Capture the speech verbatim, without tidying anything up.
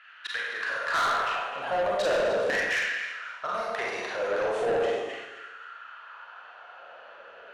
expected her courage and her maternal affection, and they pitied her ill fortune.